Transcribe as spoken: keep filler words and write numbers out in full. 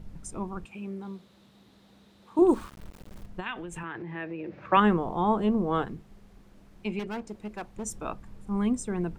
X overcame them. Whew! That was hot and heavy and primal all in one. If you'd like to pick up this book, the links are in the